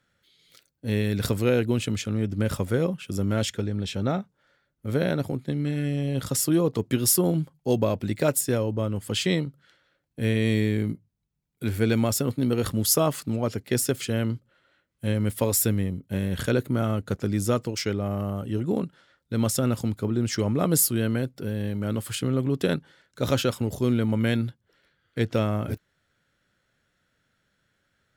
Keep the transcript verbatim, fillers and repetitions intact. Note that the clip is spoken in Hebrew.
לחברי הארגון שמשלמים דמי חבר, שזה מאה שקלים לשנה, ואנחנו נותנים חסויות או פרסום, או באפליקציה או בנופשים, ולמעשה נותנים ערך מוסף, תמורת הכסף שהם מפרסמים. חלק מהקטליזטור של הארגון, למעשה אנחנו מקבלים איזושהי עמלה מסוימת מהנופשים לגלוטן, ככה שאנחנו יכולים לממן את ה...